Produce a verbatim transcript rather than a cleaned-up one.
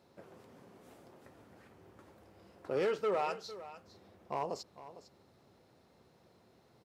So here's the rods. All the